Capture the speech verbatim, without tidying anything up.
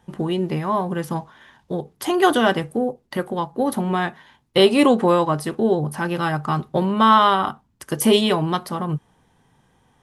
보인대요. 그래서 어, 챙겨줘야 되고 될 것 같고 정말 아기로 보여가지고 자기가 약간 엄마 그 제이의 엄마처럼